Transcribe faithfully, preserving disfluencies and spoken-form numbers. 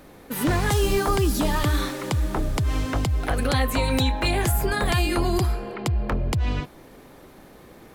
Знаю я под гладью небесною